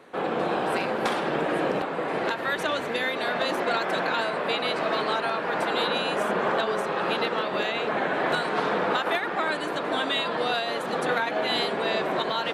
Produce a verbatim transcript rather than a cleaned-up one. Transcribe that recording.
Safe. At first I was very nervous, but I took advantage of a lot of opportunities that was handed my way. Um, my favorite part of this deployment was interacting with a lot of